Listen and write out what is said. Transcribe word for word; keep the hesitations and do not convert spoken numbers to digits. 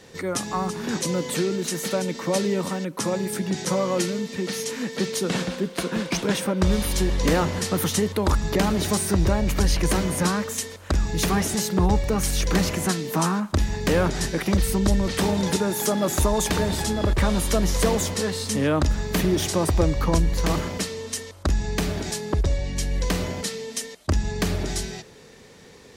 Und natürlich ist deine Quali auch eine Quali für die Paralympics. Bitte, bitte, sprech vernünftig. Ja, man versteht doch gar nicht, was du in deinem Sprechgesang sagst. Und ich weiß nicht mehr, ob das Sprechgesang war. Ja, er klingt so monoton, will es anders aussprechen, aber kann es da nicht aussprechen. Ja, viel Spaß beim Konter.